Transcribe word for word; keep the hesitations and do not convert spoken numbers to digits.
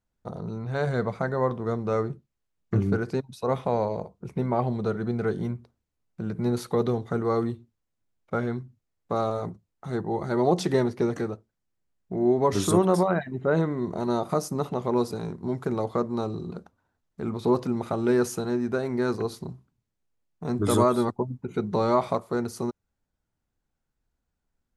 النهاية هيبقى حاجة برضو جامدة أوي. مم. الفرقتين بصراحة الاتنين معاهم مدربين رايقين، الاتنين سكوادهم حلو أوي، فاهم؟ فهيبقوا هيبقى ماتش جامد كده كده. وبرشلونة بالظبط. بقى يعني فاهم، أنا حاسس إن احنا خلاص يعني ممكن لو خدنا ال- البطولات المحلية السنة دي ده إنجاز أصلا. أنت بعد بالظبط. ما كنت في الضياع حرفيا السنة